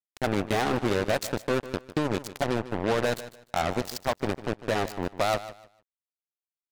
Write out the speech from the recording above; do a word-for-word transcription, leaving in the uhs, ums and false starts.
coming down here. That's the first of two that's coming toward us. Uh, this is helping to push down from the clouds.